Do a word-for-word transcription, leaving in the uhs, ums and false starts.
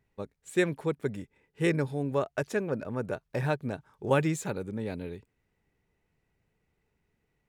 ꯁꯦꯝ-ꯈꯣꯠꯄꯒꯤ ꯍꯦꯟꯅ ꯍꯣꯡꯕ ꯑꯆꯪꯃꯟ ꯑꯃꯗ ꯑꯩꯍꯥꯛꯅ ꯋꯥꯔꯤ ꯁꯥꯅꯗꯨꯅ ꯌꯥꯅꯔꯦ ꯫